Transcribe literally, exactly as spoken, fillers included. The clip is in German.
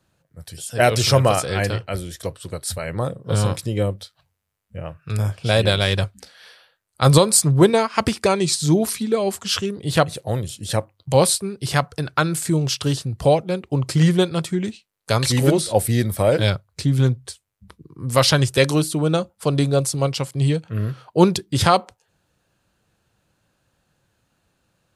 Natürlich. Er hatte schon mal ein, also ich glaube sogar zweimal was ja. am Knie gehabt. Ja. Na, leider, leider. Ansonsten Winner habe ich gar nicht so viele aufgeschrieben. Ich habe ich auch nicht. Ich habe Boston, ich habe in Anführungsstrichen Portland und Cleveland natürlich. Ganz Cleveland groß. Auf jeden Fall. Ja. Cleveland wahrscheinlich der größte Winner von den ganzen Mannschaften hier. Mhm. Und ich habe